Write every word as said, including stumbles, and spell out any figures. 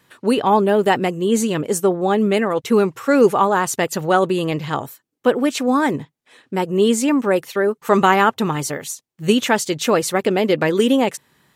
We all know that magnesium is the one mineral to improve all aspects of well-being and health. But which one? Magnesium Breakthrough from Bioptimizers, the trusted choice recommended by leading experts.